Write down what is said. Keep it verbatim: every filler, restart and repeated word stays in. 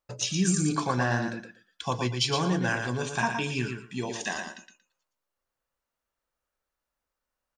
تیز می کنند تا به جان مردم فقیر بیفتند.